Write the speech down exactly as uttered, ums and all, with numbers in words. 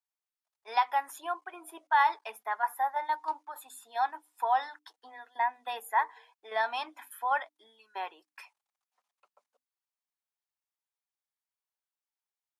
La canción principal está basada en la composición folk irlandesa "Lament for Limerick".